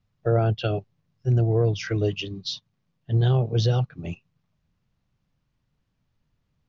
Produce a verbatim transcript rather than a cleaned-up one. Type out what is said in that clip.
Esperanto than the world's religions, and now it was alchemy.